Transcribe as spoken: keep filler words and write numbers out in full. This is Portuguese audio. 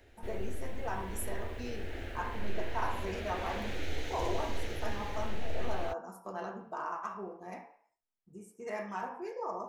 Delícia de lá, me disseram que a comida caseira lá é muito boa, diz que faz uma panela, nas panelas de barro, né? Diz que é maravilhosa.